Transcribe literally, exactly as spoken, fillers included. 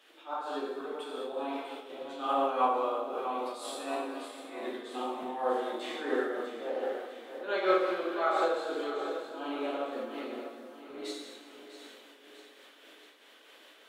positive grip to the blank. It does not allow the body to spin, and it does not mar the interior of the bed. Then I go through the process of just lining up and